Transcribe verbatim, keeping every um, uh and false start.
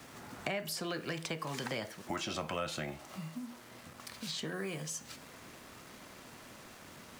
Absolutely tickled to death. Which is a blessing. Mm-hmm. It sure is.